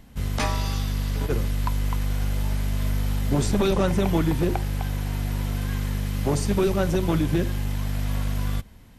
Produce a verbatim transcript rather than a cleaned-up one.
Monsieur Boyo Kanzem Olivier. Monsieur Boyo Kanzem Olivier.